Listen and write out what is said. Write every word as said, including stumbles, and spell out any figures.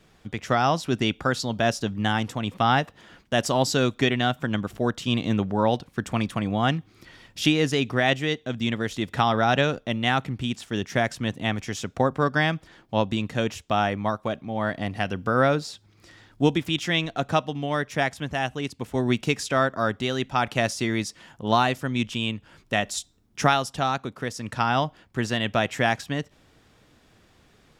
Olympic trials with a personal best of nine twenty-five. That's also good enough for number fourteen in the world for twenty twenty-one. She is a graduate of the University of Colorado and now competes for the Tracksmith Amateur Support Program while being coached by Mark Wetmore and Heather Burrows. We'll be featuring a couple more Tracksmith athletes before we kickstart our daily podcast series live from Eugene. That's Trials Talk with Chris and Kyle, presented by Tracksmith.